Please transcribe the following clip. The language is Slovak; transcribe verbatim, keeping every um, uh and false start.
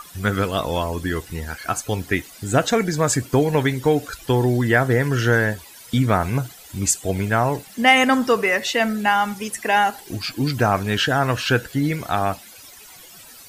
Sme veľa o audioknihách, aspoň ty. Začali by sme asi tou novinkou, ktorú ja viem, že Ivan mi spomínal. Nejenom tobě, všem nám víckrát. Už, už dávnejšie, áno, všetkým a